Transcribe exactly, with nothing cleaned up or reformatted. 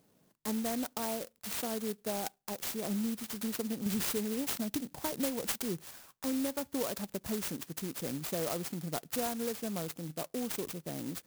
And then I decided that actually I needed to do something really serious, and I didn't quite know what to do. I never thought I'd have the patience for teaching, so I was thinking about journalism, I was thinking about all sorts of things.